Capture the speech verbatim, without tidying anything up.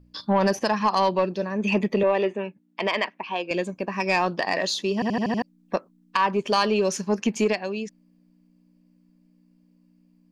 هو أنا الصراحة آه برضه، أنا عندي حتّة اللي هو لازم أنقنق في حاجة، لازم كده حاجة أقعد أقرقش فيها، فقعد يطلع لي وصفات كتيرة أوي.